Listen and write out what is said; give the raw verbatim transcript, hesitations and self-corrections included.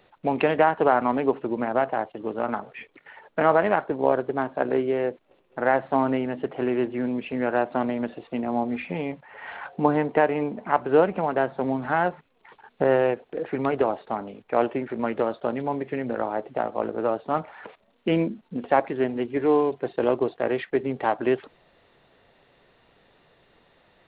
ممکنه ده تا برنامه گفتگو محور تاثیرگذار نباشه. بنابراین وقتی وارد مسئله رسانه‌ای مثل تلویزیون میشیم یا رسانه‌ای مثل سینما میشیم، مهمترین ابزاری که ما دستمون هست فیلم‌های داستانی که حالا تو این فیلم‌های داستانی ما میتونیم به راحتی در قالب داستان این سبک زندگی رو به اصطلاح گسترش بدیم، تبلیغ